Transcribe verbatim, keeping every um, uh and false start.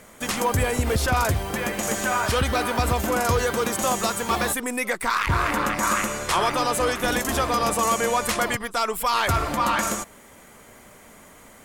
If you want be a me shy, Jody Batty pass off where oh yeah go the stop, that's my best me nigga kai. I want to know so television on us on me, want to baby Peter to fight.